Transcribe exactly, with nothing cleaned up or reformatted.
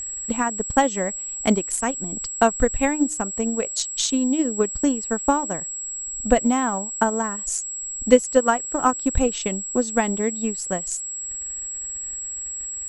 had the pleasure and excitement of preparing something which she knew would please her father. But now, alas, this delightful occupation was rendered useless.